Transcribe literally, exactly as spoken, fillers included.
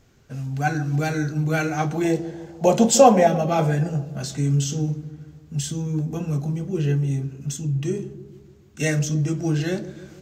Après, bon, tout ça, mais je ne vais pas avec nous. Parce que je suis, bon, combien de projets? Je suis deux. Il y a deux projets.